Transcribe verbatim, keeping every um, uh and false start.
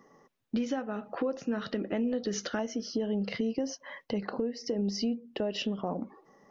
Dieser war kurz nach dem Ende des Dreißigjährigen Krieges der größte im süddeutschen Raum.